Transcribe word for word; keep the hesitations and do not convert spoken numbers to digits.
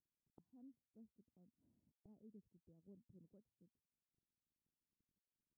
Hans største drøm er ikke at skulle bære rundt på en rygsæk.